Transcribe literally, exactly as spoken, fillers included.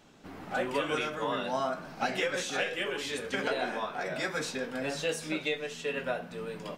I give whatever we want. I give a shit. I give a shit. Do what we want. I give a shit, man. It's just we give a shit about doing what